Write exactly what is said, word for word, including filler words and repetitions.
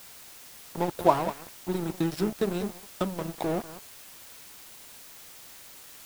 amb el qual limita juntament amb Mancor